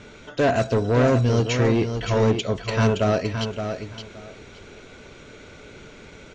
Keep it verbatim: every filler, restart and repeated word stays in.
at the Royal Military College of Canada in Canada.